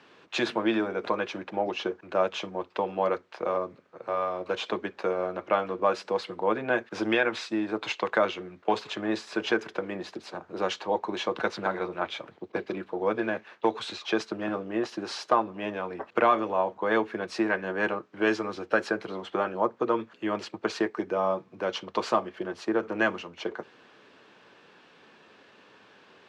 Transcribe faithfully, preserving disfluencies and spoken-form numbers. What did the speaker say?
čim smo vidjeli da to neće biti moguće, da ćemo to morat, da će to biti napravljeno do dvadeset osme godine. Zamjeram si zato što, kažem, postojeća ministrica, četvrta ministrica zaštite okoliša od kad sam ja gradonačelnik u te tri i pol godine. Toliko su se često mijenjali ministri da su stalno mijenjali pravila oko E U financiranja vezano za taj centar za gospodarenje otpadom i onda smo presjekli da, da ćemo to sami financirati, da ne možemo čekati